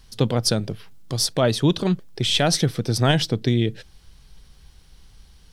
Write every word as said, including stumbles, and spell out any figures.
сто процентов. Просыпаясь утром, ты счастлив, и ты знаешь, что ты